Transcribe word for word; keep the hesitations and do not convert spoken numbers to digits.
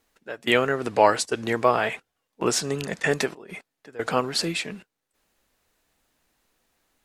that the owner of the bar stood nearby, listening attentively to their conversation.